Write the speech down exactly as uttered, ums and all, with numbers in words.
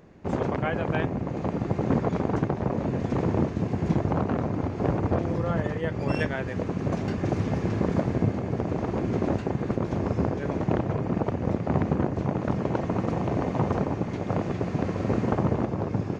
इसको पकाया जाता है। पूरा एरिया कोयले का है। देखो देखो